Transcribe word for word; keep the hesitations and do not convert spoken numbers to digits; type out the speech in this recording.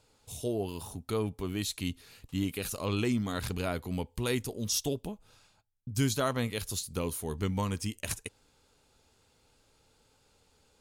gore, goedkope whisky die ik echt alleen maar gebruik om mijn pleet te ontstoppen. Dus daar ben ik echt als de dood voor. Ik ben bang dat die echt